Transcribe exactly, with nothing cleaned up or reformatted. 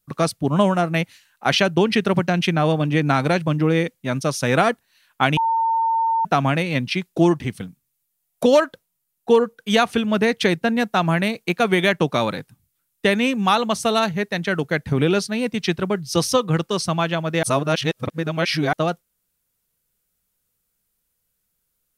Podcast पूर्ण होणार नाही. अशा दोन चित्रपटांची नावं म्हणजे नागराज मंजुळे यांचा सैराट आणि ताम्हाणे यांची कोर्ट ही फिल्म. कोर्ट कोर्ट या फिल्ममध्ये चैतन्य ताम्हाणे एका वेगळ्या टोकावर आहेत. त्यांनी माल मसाला हे त्यांच्या डोक्यात ठेवलेलंच नाहीये. ती चित्रपट जसं घडतं समाजामध्ये